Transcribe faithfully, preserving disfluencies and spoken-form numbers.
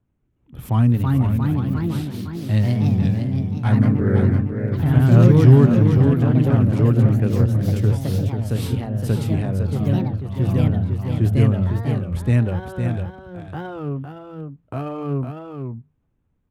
find anything. Find, find, find, find, find, find, and, and, and I remember, I remember I found uh, Jordan, Jordan, Jordan, I found Jordan because of her interest. Said she had, said she had a stand up, stand up, stand up, stand up, stand up, stand up. Oh, oh, oh, oh.